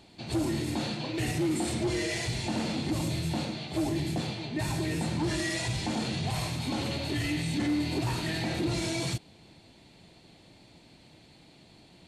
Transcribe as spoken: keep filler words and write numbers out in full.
Free, I make you sweat. Free, now it's real. I'm gonna beat you black and blue.